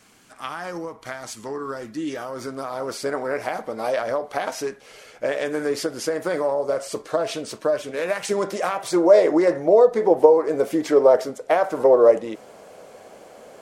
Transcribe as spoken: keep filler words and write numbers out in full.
Iowa passed voter I D. I was in the Iowa Senate when it happened. I, I helped pass it. And then they said the same thing. Oh, that's suppression, suppression. It actually went the opposite way. We had more people vote in the future elections after voter I D.